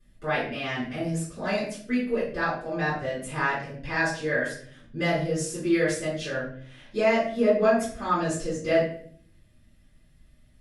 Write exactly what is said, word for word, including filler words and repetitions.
Brightman and his client's frequent doubtful methods had, in past years, met his severe censure. Yet he had once promised his dead